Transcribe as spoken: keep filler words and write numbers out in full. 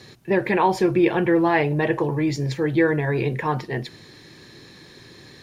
There can also be underlying medical reasons for urinary incontinence.